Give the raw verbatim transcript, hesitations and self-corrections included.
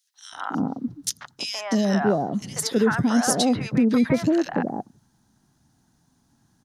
Um, and and uh, yeah, it is it is time for us to be prepared for that.